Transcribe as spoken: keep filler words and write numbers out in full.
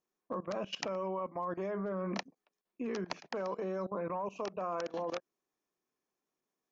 Ernesto Margevin Hughes fell ill and also died while there.